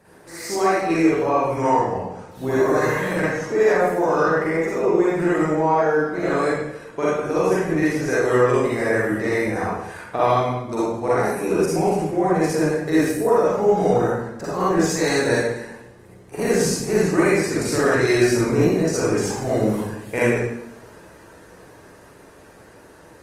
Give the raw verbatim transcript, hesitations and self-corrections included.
slightly above normal. We were, we have four hurricanes, a little wind-driven water, you know, and, but those are conditions that we're looking at every day now. Um, the, what I feel is most important is, to, is for the homeowner to understand that his, his greatest concern is the maintenance of his home, and